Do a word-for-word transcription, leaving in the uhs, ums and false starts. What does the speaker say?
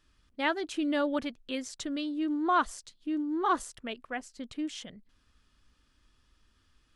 Now that you know what it is to me, you must, you must make restitution.